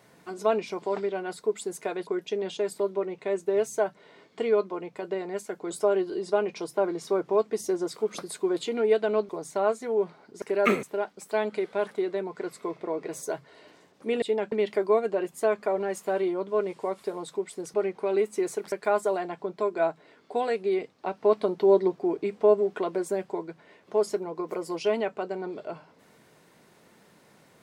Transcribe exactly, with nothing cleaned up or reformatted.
zvanično formirana skupštinska većina koju čine šest odbornika es de es-a, tri odbornika de en es-a koji stvari zvanično stavili svoje potpise za skupštinsku većinu, jedan odbor sazivu za radne stranke i partije demokratskog progresa. Milićina Mirka Govedarica kao najstariji odbornik u aktualnom skupštinskom koalicije Srpska kazala je nakon toga kolegiji, a potom tu odluku i povukla bez nekog posebnog obrazloženja, pa da nam